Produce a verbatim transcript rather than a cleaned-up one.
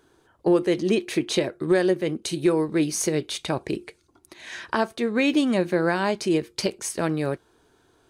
or the literature relevant to your research topic. After reading a variety of texts on your